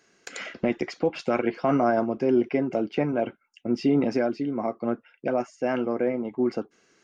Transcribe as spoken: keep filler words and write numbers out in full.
Näiteks popstaar Rihanna ja modell Kendall Jenner on siin ja seal silma hakanud jalast Saint Laurent'i kuulsat